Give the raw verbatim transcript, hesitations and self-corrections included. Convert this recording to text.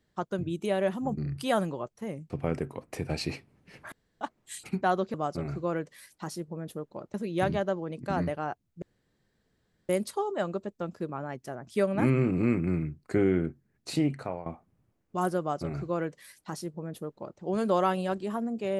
봤던 미디어를 한번 음, 복귀하는 것 같아. 더 봐야 될 것 같아, 다시. 나도 그 맞아. 어, 그거를 다시 보면 좋을 것 같아. 계속 음, 이야기하다 보니까 음, 내가 맨 처음에 언급했던 그 만화 있잖아. 음, 기억나? 음, 음. 그, 치이카와, 맞아, 맞아. 응. 그거를 다시 보면 좋을 것 같아. 오늘 너랑 이야기하는 게